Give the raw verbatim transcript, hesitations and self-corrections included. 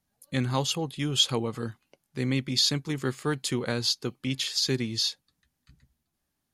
In household use, however, they may be simply referred to as the beach cities.